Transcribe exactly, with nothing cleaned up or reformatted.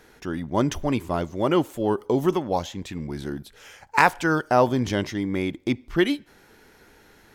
one twenty-five to one oh four over the Washington Wizards after Alvin Gentry made a pretty